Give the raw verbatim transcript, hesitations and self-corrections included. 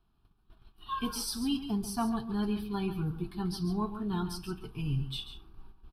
Its sweet and somewhat nutty flavor becomes more pronounced with age.